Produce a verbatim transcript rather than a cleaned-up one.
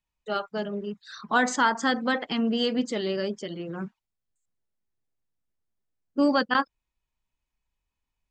Job करूंगी। और साथ साथ बट एमबीए भी चलेगा ही चलेगा। तू बता।